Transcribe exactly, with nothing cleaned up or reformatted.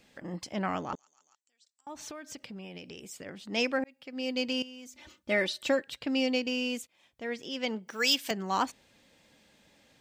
in our life. There's all sorts of communities. There's neighborhood communities. There's church communities. There's even grief and loss.